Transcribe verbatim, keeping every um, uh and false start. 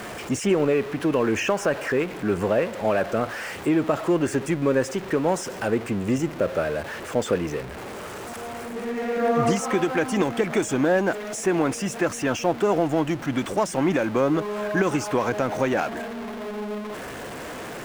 Ici, on est plutôt dans le chant sacré, le vrai, en latin, et le parcours de ce tube monastique commence avec une visite papale. François Lizen. Disque de platine en quelques semaines, ces moines cisterciens chanteurs ont vendu plus de trois cent mille albums. Leur histoire est incroyable.